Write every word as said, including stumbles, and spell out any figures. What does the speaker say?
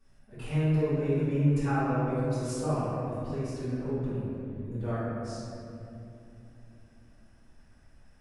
A candle made of neem tallow becomes a star if placed in an opening in the darkness.